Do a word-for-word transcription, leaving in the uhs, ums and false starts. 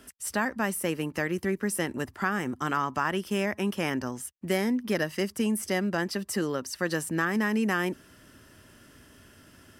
Start by saving thirty-three percent with Prime on all body care and candles. Then get a fifteen stem bunch of tulips for just nine ninety-nine.